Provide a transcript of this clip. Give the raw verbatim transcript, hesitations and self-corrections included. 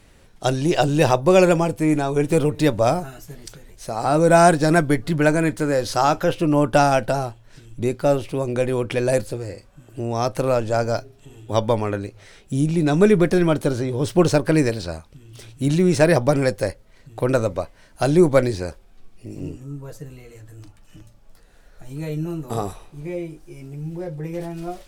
ಅಲ್ಲಿ ಅಲ್ಲಿ ಹಬ್ಬಗಳೆಲ್ಲ ಮಾಡ್ತೀವಿ ನಾವು, ಹೇಳ್ತೇವೆ ರೊಟ್ಟಿ ಹಬ್ಬ. ಸಾವಿರಾರು ಜನ ಬೆಟ್ಟಿ ಬೆಳಗನೆ ಇರ್ತದೆ, ಸಾಕಷ್ಟು ನೋಟ ಆಟ, ಬೇಕಾದಷ್ಟು ಅಂಗಡಿ ಹೋಟ್ಲೆಲ್ಲ ಇರ್ತವೆ. ಆ ಥರ ಜಾಗ ಹಬ್ಬ ಮಾಡಲಿ. ಇಲ್ಲಿ ನಮ್ಮಲ್ಲಿ ಬೆಟ್ಟಲ್ಲಿ ಮಾಡ್ತಾರೆ ಸರ್, ಈ ಹೊಸಬೋಡು ಸರ್ಕಲ್ ಇದೆಯಲ್ಲ ಸರ್, ಇಲ್ಲಿಯೂ ಈ ಸಾರಿ ಹಬ್ಬ ನಡೆಯುತ್ತೆ, ಕೊಂಡದ ಹಬ್ಬ. ಅಲ್ಲಿಗೂ ಬನ್ನಿ ಸರ್. ನಿಮ್ಮ ಭಾಷೆಯಲ್ಲಿ ಹೇಳಿ ಅದನ್ನು. ಈಗ ಇನ್ನೊಂದು, ಈಗ ನಿಮ್ಗೆ ಬೆಳಗ್ಗೆ